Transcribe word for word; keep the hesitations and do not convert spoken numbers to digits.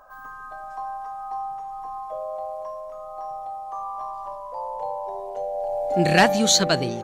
Ràdio Sabadell.